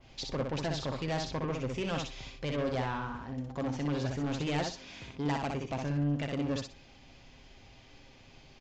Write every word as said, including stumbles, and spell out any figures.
propuestas escogidas por los vecinos, pero ya conocemos desde hace unos días la participación que ha tenido